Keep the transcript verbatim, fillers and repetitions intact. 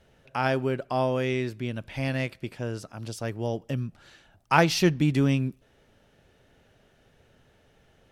I would always be in a panic because I'm just like, well, am, I should be doing